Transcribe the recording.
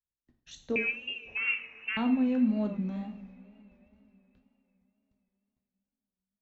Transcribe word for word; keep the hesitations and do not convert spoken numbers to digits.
Что самое модное?